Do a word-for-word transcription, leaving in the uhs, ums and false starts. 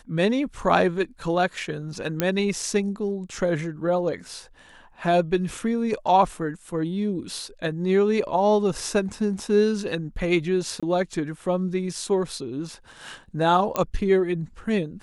Many private collections and many single treasured relics have been freely offered for use, and nearly all the sentences and pages selected from these sources now appear in print